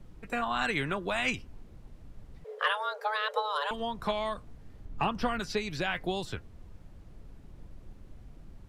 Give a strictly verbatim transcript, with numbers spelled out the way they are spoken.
Get the hell out of here. No way. I don't want Garoppolo. I don't want Carr. I'm trying to save Zach Wilson.